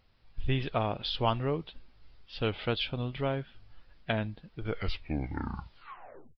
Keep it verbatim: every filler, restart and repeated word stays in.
These are Swan Road, Self-Fred Shuttle Drive, and The Esplanade.